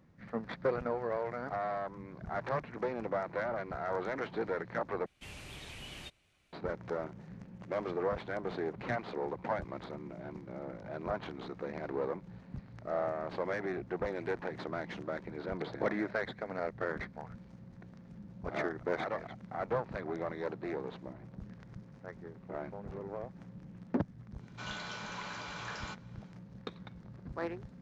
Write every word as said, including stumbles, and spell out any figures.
from spilling over all the time? Um, I talked to Cobain about that, and I was interested that a couple of the that uh, members of the Russian embassy have canceled appointments and and uh, and luncheons that they had with them. Uh, so maybe Dubain did take some action back in his embassy. What do you think's coming out of Paris tomorrow? What's uh, your best I don't, guess? I don't think we're going to get a deal this morning. Thank you. Right. Phone a little while. Waiting.